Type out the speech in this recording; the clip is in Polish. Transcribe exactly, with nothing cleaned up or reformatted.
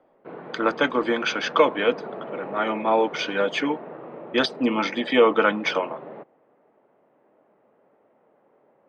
Dlatego większość kobiet, które mają mało przyjaciół, jest niemożliwie ograniczona.